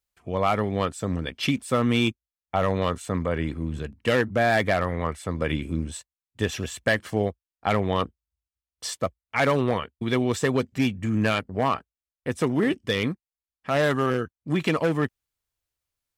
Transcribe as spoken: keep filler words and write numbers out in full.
well, I don't want someone that cheats on me. I don't want somebody who's a dirtbag. I don't want somebody who's disrespectful. I don't want stuff I don't want. They will say what they do not want. It's a weird thing. However, we can over